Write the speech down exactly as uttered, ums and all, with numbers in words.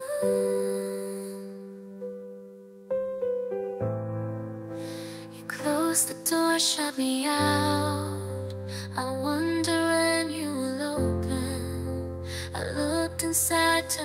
You closed the door, shut me out. I wonder when you will open. I looked inside to